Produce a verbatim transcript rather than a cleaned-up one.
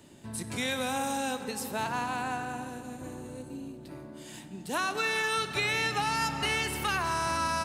to give up this fight, and I will give up this fight.